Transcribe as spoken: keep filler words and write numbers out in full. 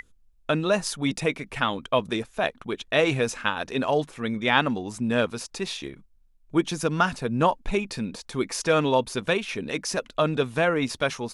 unless we take account of the effect which A has had in altering the animal's nervous tissue, which is a matter not patent to external observation except under very special